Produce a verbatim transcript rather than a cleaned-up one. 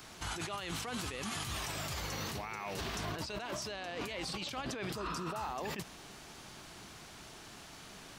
the guy in front of him. Wow. And so that's, uh, yeah, he's trying to overtake Duval.